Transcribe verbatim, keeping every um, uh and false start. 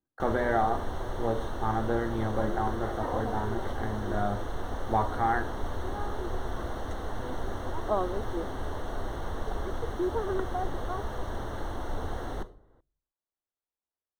Kavera was another nearby town that suffered damage, and uh, Wakhan. Oh, thank you.